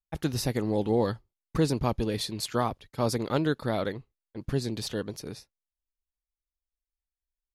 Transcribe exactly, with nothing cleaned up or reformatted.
After the Second World War, prison populations dropped, causing undercrowding and prison disturbances.